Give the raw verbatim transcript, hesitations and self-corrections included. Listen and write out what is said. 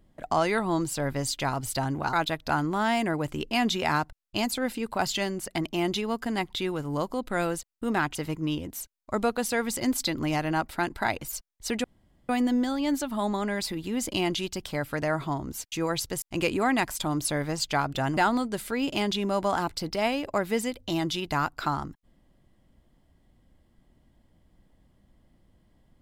All your home service jobs done well. Project online or with the Angie app, answer a few questions, and Angie will connect you with local pros who match specific needs. Or book a service instantly at an upfront price. So join the millions of homeowners who use Angie to care for their homes. Your specific and get your next home service job done. Download the free Angie mobile app today or visit Angie dot com.